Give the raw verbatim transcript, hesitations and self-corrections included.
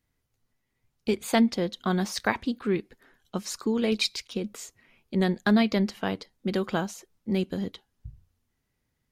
It centered on a scrappy group of school-aged kids in an unidentified middle-class neighborhood.